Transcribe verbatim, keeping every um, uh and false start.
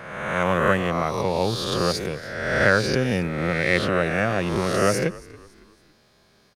I want to bring in my co-host, Sarista Harrison, and I'm going to ask you right now, how you doing, Sarista?